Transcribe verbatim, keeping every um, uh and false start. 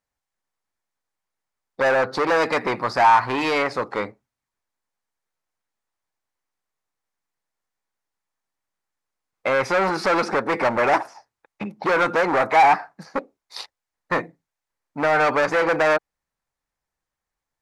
Pero chile de qué tipo, o sea, ají es o qué. Esos son los que pican, ¿verdad? Yo no tengo acá. No, no, pero sí he contado